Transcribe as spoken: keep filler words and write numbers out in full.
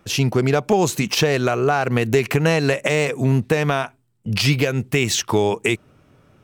cinquemila posti, c'è l'allarme del C N E L, è un tema gigantesco e